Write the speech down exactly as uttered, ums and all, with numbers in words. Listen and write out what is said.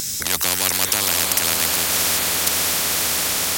joka on varmaan tällä hetkellä niin kuin